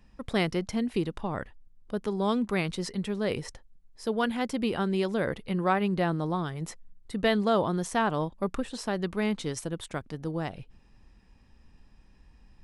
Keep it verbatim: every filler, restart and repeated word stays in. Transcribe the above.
were planted ten feet apart, but the long branches interlaced, so one had to be on the alert in riding down the lines to bend low on the saddle or push aside the branches that obstructed the way.